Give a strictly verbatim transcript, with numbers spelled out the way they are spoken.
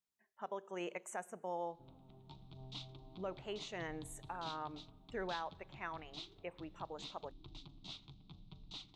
publicly accessible locations um, throughout the county if we publish public.